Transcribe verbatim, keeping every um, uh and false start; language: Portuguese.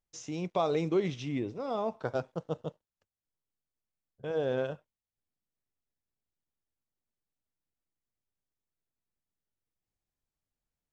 Sim, pra ler em dois dias. Não, cara. É.